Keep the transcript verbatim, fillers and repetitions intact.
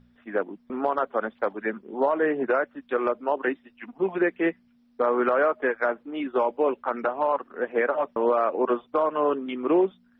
رسیده بود. ما نتانسته بودیم. ولی هدایت جلاد ماب رئیس جمهور بوده که به ولایات غزنی، زابل، قندهار، هرات و ارزگان و نیمروز